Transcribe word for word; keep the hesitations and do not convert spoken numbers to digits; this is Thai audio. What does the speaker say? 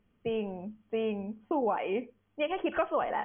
จริงจริงสวยเนี่ยแค่คิดก็สวยแล้ว